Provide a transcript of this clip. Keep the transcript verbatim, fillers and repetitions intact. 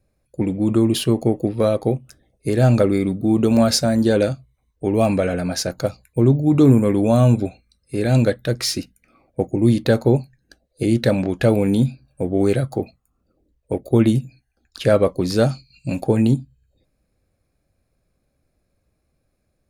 ku luguudo olusooka okuvaako era nga lwe luguudo Mwasanjala olwambalala Masaka. Oluguudo luno luwanvu era nga takisi okuluyitako eyita mu butawuni obuwerako okuli Kyabakuza, Nkoni,